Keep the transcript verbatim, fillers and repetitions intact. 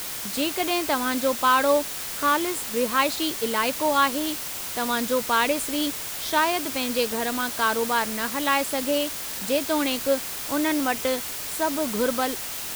जेकॾहिं तव्हां जो पाड़ो ख़ालिस रिहाइशी इलाइक़ो आहे, तव्हां जो पाड़ेसिरी शायदि पंहिंजे घर मां कारोबार न हलाए सघे, जेतोणीकि उन्हनि वटि सभु घुरिबल